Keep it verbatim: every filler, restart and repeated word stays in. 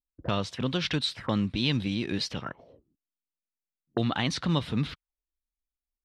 Der Podcast wird unterstützt von B M W Österreich. Um eins Komma fünf